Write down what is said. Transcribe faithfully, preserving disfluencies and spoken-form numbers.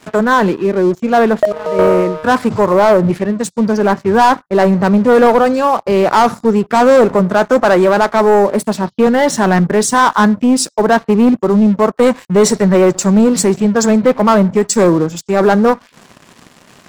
y reducir la velocidad del tráfico rodado en diferentes puntos de la ciudad, el Ayuntamiento de Logroño eh, ha adjudicado el contrato para llevar a cabo estas acciones a la empresa Antis Obra Civil por un importe de setenta y ocho mil seiscientos veinte coma veintiocho euros. Estoy hablando